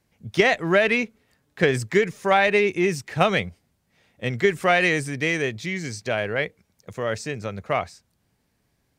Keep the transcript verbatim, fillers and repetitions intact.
Get ready, because Good Friday is coming. And Good Friday is the day that Jesus died, right? For our sins on the cross.